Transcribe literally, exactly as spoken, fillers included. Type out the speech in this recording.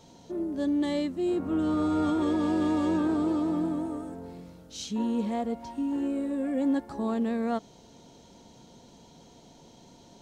the navy blue. She had a tear in the corner of